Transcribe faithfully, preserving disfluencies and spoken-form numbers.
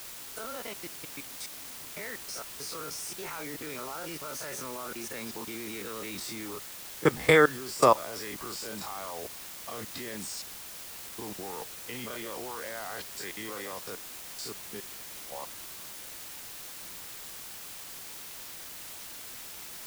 some of the things you compare yourself to sort of see how you're doing. A lot of these websites and a lot of these things will give you the ability to compare yourself as a percentile against the world. Anybody else, or I should say anybody else that submit